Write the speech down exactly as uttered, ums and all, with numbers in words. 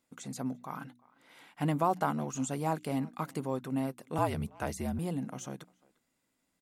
yksensä mukaan. Hänen valtaannousunsa jälkeen aktivoituneet laajamittaisia mielenosoituksia